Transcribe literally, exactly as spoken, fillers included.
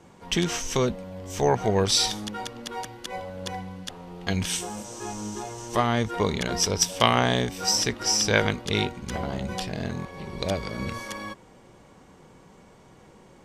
two foot, four horse, and five bow units. That's five, six, seven, eight, nine, ten, eleven.